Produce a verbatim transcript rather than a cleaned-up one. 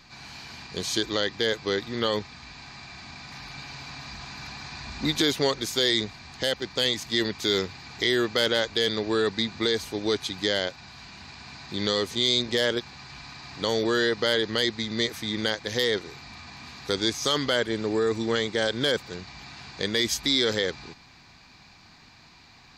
and shit like that. But, you know, we just want to say happy Thanksgiving to everybody out there in the world. Be blessed for what you got. You know, if you ain't got it, don't worry about it. It may be meant for you not to have it. Because there's somebody in the world who ain't got nothing, and they still happy.